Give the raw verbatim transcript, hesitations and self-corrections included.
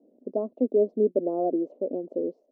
The doctor gives me banalities for answers.